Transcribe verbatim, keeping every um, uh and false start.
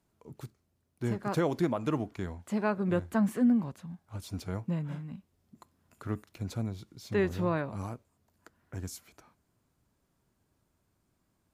그, 네, 제가, 제가 어떻게 만들어 볼게요. 제가 그 몇 장 네. 쓰는 거죠. 아, 진짜요? 네네네. 그렇 괜찮으신 네, 거예요? 네, 좋아요. 아, 알겠습니다.